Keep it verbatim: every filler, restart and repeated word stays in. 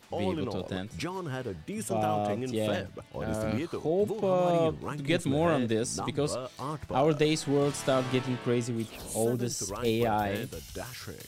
all in all, John had a decent but, outing in yeah, Feb. Uh, hope uh, to get more on this, because our days world start getting crazy with all this A I.